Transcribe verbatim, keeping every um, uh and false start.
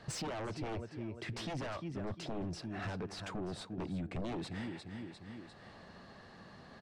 C L T to tease out routines, habits, tools that you can use.